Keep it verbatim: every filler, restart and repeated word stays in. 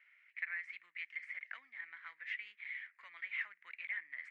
کە ڕازی بوو بێت لەسەر ئەو نامە هاوبەشەی کۆمەڵی حەوت بۆ ئێران